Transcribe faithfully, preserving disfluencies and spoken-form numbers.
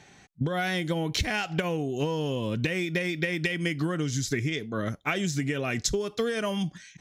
Bro, I ain't gonna cap though. Uh, they they they they McGriddles used to hit, bro. I used to get like two or three of them